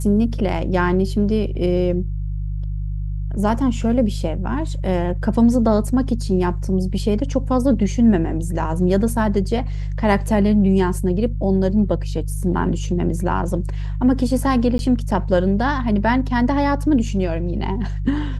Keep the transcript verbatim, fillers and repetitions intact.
Kesinlikle. Yani şimdi e, zaten şöyle bir şey var. E, kafamızı dağıtmak için yaptığımız bir şeyde çok fazla düşünmememiz lazım. Ya da sadece karakterlerin dünyasına girip onların bakış açısından düşünmemiz lazım. Ama kişisel gelişim kitaplarında hani ben kendi hayatımı düşünüyorum yine.